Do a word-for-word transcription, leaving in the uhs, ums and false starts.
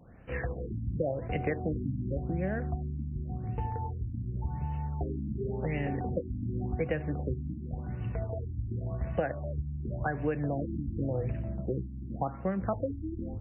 So it doesn't here, and it doesn't take. But I would not ignore the popcorn puppet.